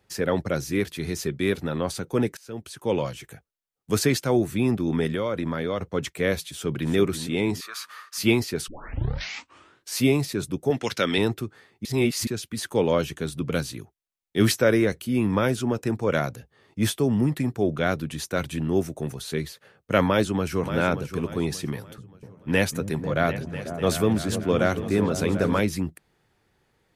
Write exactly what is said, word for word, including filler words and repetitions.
Será um prazer te receber na nossa Conexão Psicológica. Você está ouvindo o melhor e maior podcast sobre neurociências, ciências, ciências do comportamento e ciências psicológicas do Brasil. Eu estarei aqui em mais uma temporada e estou muito empolgado de estar de novo com vocês para mais uma jornada pelo conhecimento. Nesta temporada, nós vamos explorar temas ainda mais incríveis